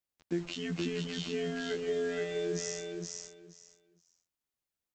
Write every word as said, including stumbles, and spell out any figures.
The Q Q Q is